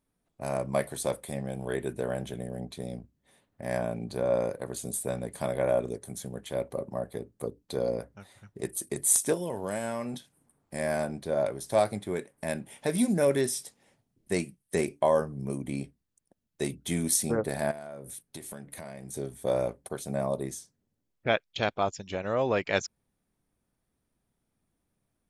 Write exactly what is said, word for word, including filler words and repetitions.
Uh, Microsoft came in, raided their engineering team, and uh, ever since then they kind of got out of the consumer chatbot market. But uh, Okay. it's it's still around, and uh, I was talking to it. And have you noticed they they are moody? They do seem For to have different kinds of uh, personalities. chat chatbots in general, like as